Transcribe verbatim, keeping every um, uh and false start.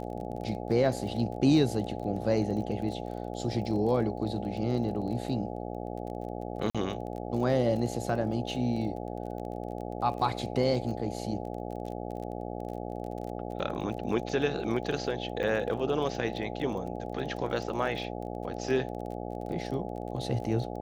de peças, limpeza de convés ali, que às vezes suja de óleo, coisa do gênero, enfim. Uhum. Não é necessariamente a parte técnica em si. Cara, muito, muito, muito interessante. É, eu vou dando uma saidinha aqui, mano. Depois a gente conversa mais. Pode ser? Fechou, com certeza.